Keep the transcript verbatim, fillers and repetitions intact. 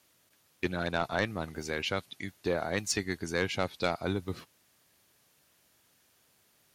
In einer Ein-Mann-Gesellschaft übt der einzige Gesellschafter alle Befugnissen.